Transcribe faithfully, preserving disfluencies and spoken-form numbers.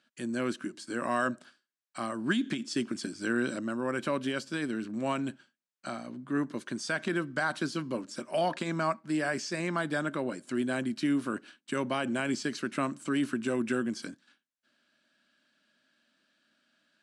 in those groups. There are uh, repeat sequences. There, I remember what I told you yesterday. There's one uh, group of consecutive batches of votes that all came out the same identical way. three ninety-two for Joe Biden, ninety-six for Trump, three for Joe Jurgensen.